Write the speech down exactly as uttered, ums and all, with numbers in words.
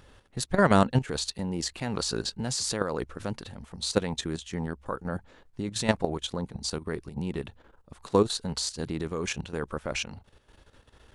His paramount interest in these canvases necessarily prevented him from setting to his junior partner the example which Lincoln so greatly needed, of close and steady devotion to their profession.